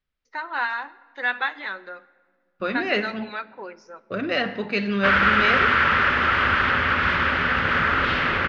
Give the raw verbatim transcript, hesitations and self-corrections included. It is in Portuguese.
Está lá trabalhando, Foi fazendo mesmo. alguma coisa. Foi mesmo, porque ele não é o primeiro.